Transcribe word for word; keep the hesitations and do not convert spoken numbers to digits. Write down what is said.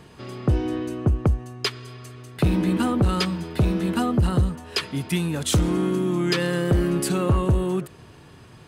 乒乒乓乓，乒乒乓乓，一定要出人头。